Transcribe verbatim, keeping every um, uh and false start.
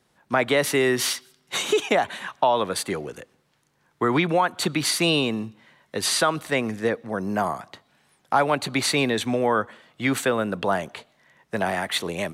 My guess is, yeah, all of us deal with it, where we want to be seen as something that we're not. I want to be seen as more you fill in the blank than I actually am.